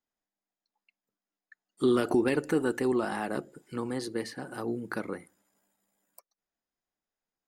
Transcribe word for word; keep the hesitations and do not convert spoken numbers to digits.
La coberta de teula àrab només vessa a un carrer.